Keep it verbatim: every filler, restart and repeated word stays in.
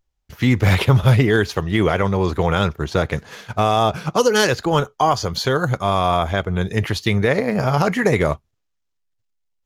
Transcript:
feedback in my ears from you. I don't know what's going on for a second. Uh, other than that, it's going awesome, sir. Uh, having an interesting day. Uh, how'd your day go?